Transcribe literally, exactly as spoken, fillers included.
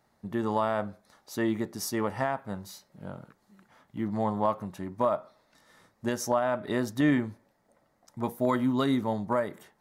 and do the lab so you get to see what happens, uh, you're more than welcome to. But this lab is due before you leave on break.